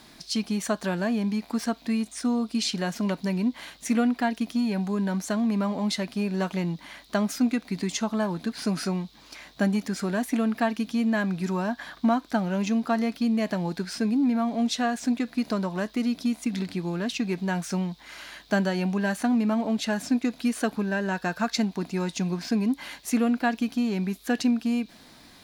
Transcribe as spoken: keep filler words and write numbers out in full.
Chiki satrala yembi kusaptui tso ki shila sunglap nangin silon karkiki yembu namsang mimang ongshaki laklen tang sungkyup kitu chokla utup sungsung. Tandi tu sola silon karkiki nam girua mak tang rangjung kalyaki netang utup sungin mimang ongsha sungkyup ki tondokla teriki siglil ki gola shugep nangsung. Tanda yembula sang mimang ongcha sungkyup ki sakulla laka kakchen potio jungup sungin silon karkiki yembi tsatim ki